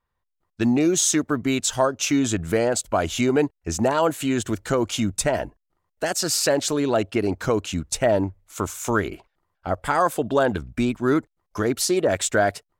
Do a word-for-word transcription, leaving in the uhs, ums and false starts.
The new SuperBeets Heart Chews Advanced by Human is now infused with C O Q ten. That's essentially like getting C O Q ten for free. Our powerful blend of beetroot, grapeseed extract,